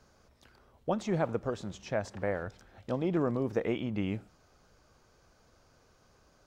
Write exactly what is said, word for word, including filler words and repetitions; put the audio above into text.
Once you have the person's chest bare, you'll need to remove the A E D